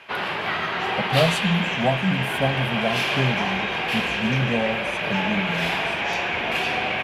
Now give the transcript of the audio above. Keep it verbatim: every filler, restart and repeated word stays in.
A person walking in front of a white building with green doors and windows.